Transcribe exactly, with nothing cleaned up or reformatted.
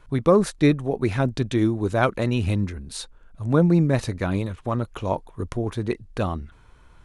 We both did what we had to do without any hindrance, and when we met again at one o'clock reported it done.